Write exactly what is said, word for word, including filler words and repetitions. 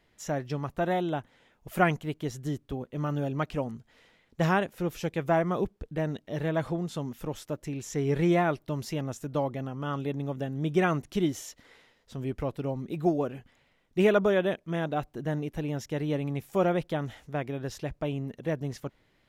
Sergio Mattarella och Frankrikes dito Emmanuel Macron. Det här för att försöka värma upp den relation som frostat till sig rejält de senaste dagarna med anledning av den migrantkris som vi pratade om igår. Det hela började med att den italienska regeringen i förra veckan vägrade släppa in räddningsfartyg